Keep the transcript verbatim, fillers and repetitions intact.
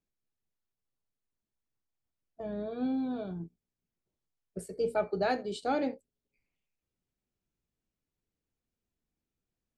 Ah, você tem faculdade de história?